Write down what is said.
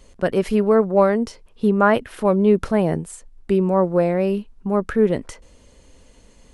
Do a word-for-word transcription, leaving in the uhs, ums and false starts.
But if he were warned, he might form new plans, be more wary, more prudent.